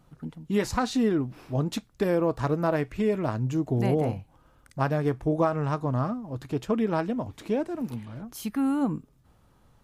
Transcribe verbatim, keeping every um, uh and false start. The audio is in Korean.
이게 사실 원칙대로 다른 나라에 피해를 안 주고 네네. 만약에 보관을 하거나 어떻게 처리를 하려면 어떻게 해야 되는 건가요? 지금